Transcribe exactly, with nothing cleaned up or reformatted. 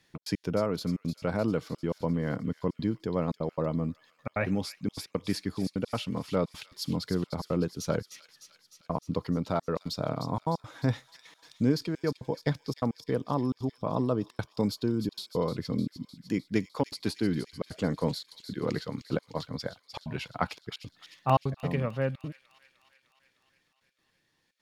sitter där och är så muntra heller för att jobba med, med Call of Duty varandra år, men det måste, det måste vara diskussioner där som man flödar fritt, så man skulle vilja höra lite så här, ja, dokumentärer om så här, aha, nu ska vi jobba på ett och samma spel allihopa, alla vid tretton studios och liksom, det, det är konstig studio, verkligen konstig studio liksom, eller vad ska man säga, publisher, Activision. Ja, det tycker jag. För